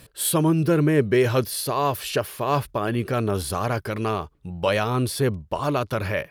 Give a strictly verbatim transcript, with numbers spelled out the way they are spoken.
سمندر میں بے حد صاف شفاف پانی کا نظارہ کرنا بیان سے بالاتر ہے!